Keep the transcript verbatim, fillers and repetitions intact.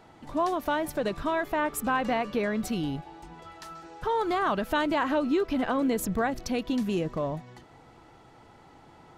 Qualifies for the Carfax buyback guarantee. Call now to find out how you can own this breathtaking vehicle.